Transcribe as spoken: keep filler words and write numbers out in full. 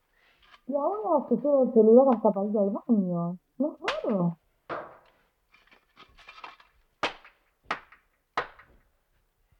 Y ahora que todo el celular hasta para ir al baño. ¿No es raro?